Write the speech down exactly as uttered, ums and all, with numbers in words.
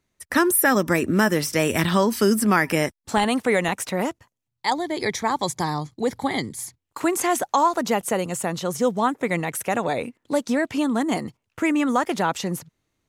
Come celebrate Mother's Day at Whole Foods Market. Planning for your next trip? Elevate your travel style with Quince. Quince has all the jet-setting essentials you'll want for your next getaway, like European linen, premium luggage options,